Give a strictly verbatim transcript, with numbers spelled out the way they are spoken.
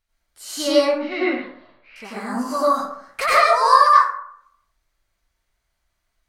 千日，然后开火。